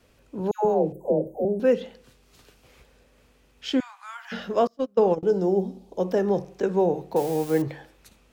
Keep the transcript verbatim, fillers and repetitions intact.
Walkover. Sjugul var så dårlig nå at jeg måtte våke over den.